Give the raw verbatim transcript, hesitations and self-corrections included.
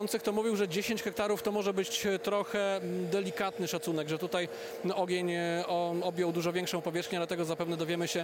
Kto mówił, że dziesięć hektarów to może być trochę delikatny szacunek, że tutaj ogień objął dużo większą powierzchnię, dlatego zapewne dowiemy się